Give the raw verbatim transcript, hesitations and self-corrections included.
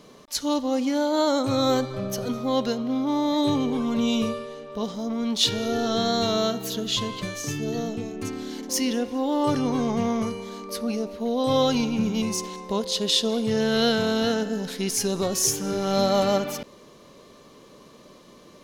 تو باید تنها بمونی با همون چتر شکستت زیر بارون توی پاییز با چشای خیس بستت.